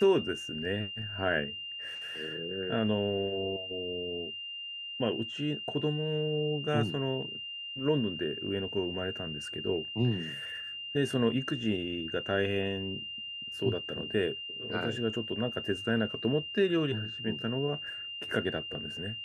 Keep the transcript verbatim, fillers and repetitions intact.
そうですね。はい。ええ、あのーまあ、うち子供がそうん、のロンドンで上の子が生まれたんですけど、うん、で、その育児が大変そうだうん、うん。ったので、はい。私がちょっとなんか手伝えないかと思って料理うん、始うん。めたのがきっかけだったんですね。